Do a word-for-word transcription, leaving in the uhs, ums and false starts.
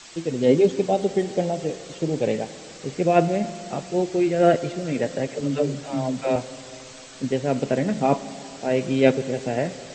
ठीक है जाएगी, उसके बाद तो प्रिंट करना से शुरू करेगा। इसके बाद में आपको कोई ज़्यादा इशू नहीं रहता है कि मतलब आपका जैसा आप बता रहे हैं ना हाफ आएगी या कुछ ऐसा है,